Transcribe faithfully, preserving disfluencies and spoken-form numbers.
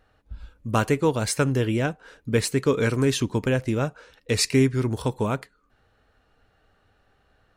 Bateko gaztandegia, besteko ernaizu kooperatiba, escape room jokoak...